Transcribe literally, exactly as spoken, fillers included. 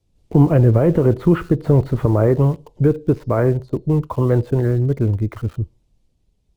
Um eine weitere Zuspitzung zu vermeiden, wird bisweilen zu unkonventionellen Mitteln gegriffen.